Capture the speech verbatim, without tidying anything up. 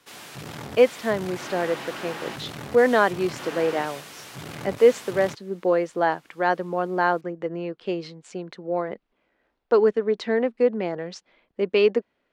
It's time we started for Cambridge. We're not used to late hours. At this, the rest of the boys laughed rather more loudly than the occasion seemed to warrant. But with a return of good manners, they bade the